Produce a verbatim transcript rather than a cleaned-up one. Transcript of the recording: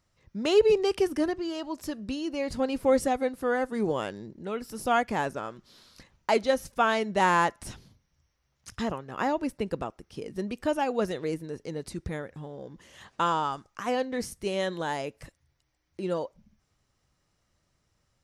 Maybe Nick is going to be able to be there twenty-four seven for everyone. Notice the sarcasm. I just find that, I don't know. I always think about the kids. And because I wasn't raised in, this, in a two-parent home, um, I understand, like, you know,